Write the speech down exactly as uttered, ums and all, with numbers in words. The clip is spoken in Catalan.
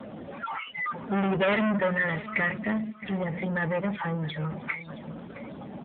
L'hivern dóna les cartes i la primavera fa el joc.